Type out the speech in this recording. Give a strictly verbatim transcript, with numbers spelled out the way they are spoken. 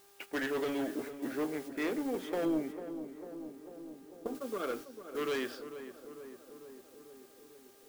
Tipo, ele jogando o, o jogo inteiro ou só um? Quantas horas durou isso?